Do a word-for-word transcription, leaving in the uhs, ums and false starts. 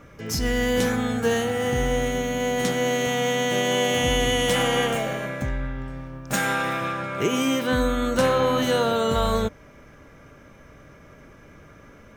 Till then, even though you're long